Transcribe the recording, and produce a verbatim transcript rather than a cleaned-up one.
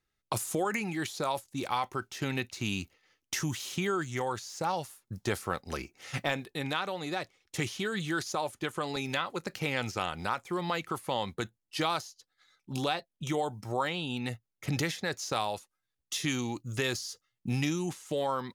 affording yourself the opportunity to hear yourself differently. And, and not only that, to hear yourself differently, not with the cans on, not through a microphone, but just let your brain condition itself to this new form